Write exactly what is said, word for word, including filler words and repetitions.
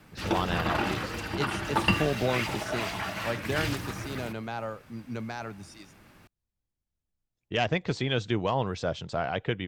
Solana N F Ts. It's it's full blown casino. Like they're in the casino no matter no matter the season. Yeah, I think casinos do well in recessions. I, I could be